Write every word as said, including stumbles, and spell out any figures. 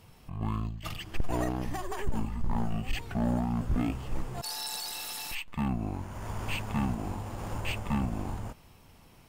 Steven, Steven, Steven.